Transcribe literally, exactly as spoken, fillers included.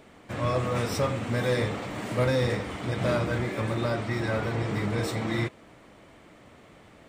और सब मेरे बड़े नेता आदरणीय कमलनाथ जी, आदरणीय दिग्विजय सिंह जी,